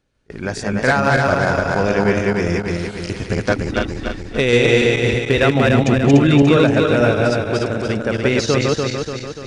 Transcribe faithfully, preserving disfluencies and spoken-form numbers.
las entradas para poder ver este espectáculo. Eh, esperamos mucho público, las entradas cuestan treinta pesos.